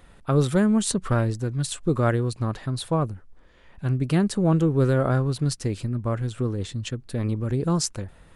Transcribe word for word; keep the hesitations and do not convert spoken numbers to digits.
I was very much surprised that Mister Bugatti was not Ham's father, and began to wonder whether I was mistaken about his relationship to anybody else there.